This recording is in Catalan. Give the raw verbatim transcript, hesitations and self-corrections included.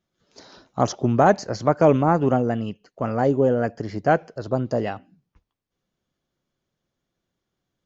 Els combats es va calmar durant la nit, quan l'aigua i l'electricitat es van tallar.